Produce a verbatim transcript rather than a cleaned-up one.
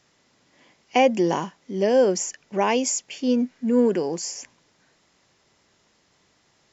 Edla loves Rice Pin Noodles